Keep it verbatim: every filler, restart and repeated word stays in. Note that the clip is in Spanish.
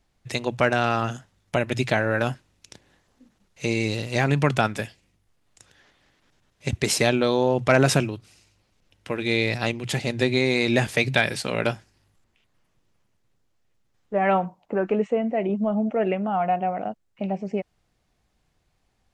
tengo para, para practicar, ¿verdad? Eh, es algo importante, especial luego para la salud, porque hay mucha gente que le afecta eso, ¿verdad? Claro, creo que el sedentarismo es un problema ahora, la verdad, en la sociedad.